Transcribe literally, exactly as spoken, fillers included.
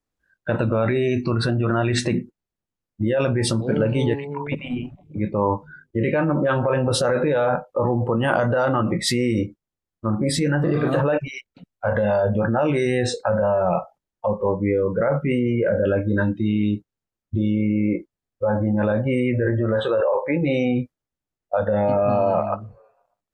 kategori tulisan jurnalistik. Dia lebih sempit oh. lagi jadi opini gitu. Jadi kan yang paling besar itu ya rumpunnya ada non-fiksi. Non-fiksi nanti uh-huh. dipecah lagi. Ada jurnalis, ada autobiografi, ada lagi nanti di baginya lagi dari jurnalis ada opini, ada uh-huh.